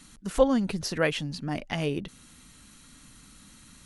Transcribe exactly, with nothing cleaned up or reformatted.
The following considerations may aid